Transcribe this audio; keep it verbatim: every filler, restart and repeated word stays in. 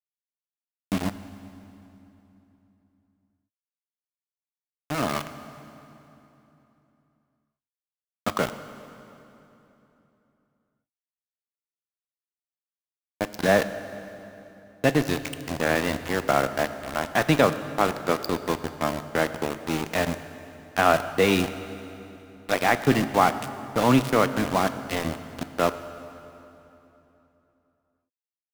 Ah. Okay. That, that, that is interesting that I didn't hear about it back then. I, I think I was probably still so focused on Dragon Ball Z, and uh, they, like, I couldn't watch, the only show I couldn't watch in sub